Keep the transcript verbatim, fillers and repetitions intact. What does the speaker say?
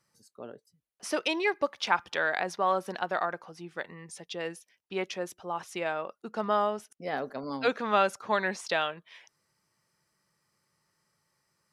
So in your book chapter, as well as in other articles you've written, such as Beatriz Palacio, Ukamo's, yeah, Ukamo. Ukamo's Cornerstone,